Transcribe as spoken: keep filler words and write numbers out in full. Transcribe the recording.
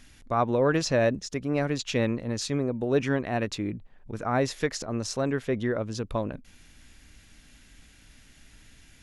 Bob lowered his head, sticking out his chin and assuming a belligerent attitude, with eyes fixed on the slender figure of his opponent.